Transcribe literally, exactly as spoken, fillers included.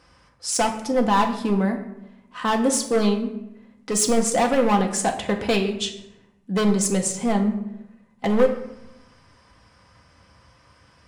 supped in a bad humor, had the spleen, dismissed everyone except her page, then dismissed him, and went